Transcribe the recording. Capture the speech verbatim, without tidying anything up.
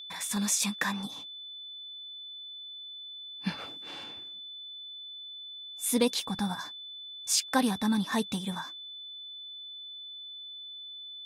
その瞬間に。すべきことは、しっかり頭に入っているわ。